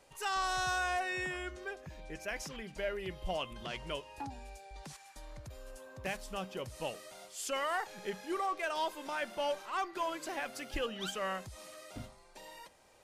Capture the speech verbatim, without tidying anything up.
time! It's actually very important. Like, no. That's not your boat. Sir, if you don't get off of my boat, I'm going to have to kill you, sir.